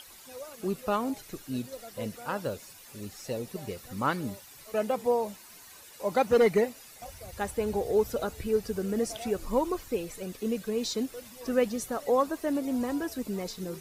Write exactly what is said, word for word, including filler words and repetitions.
We pound to eat, and others we sell to get money. Kasengo also appealed to the Ministry of Home Affairs and Immigration to register all the family members with national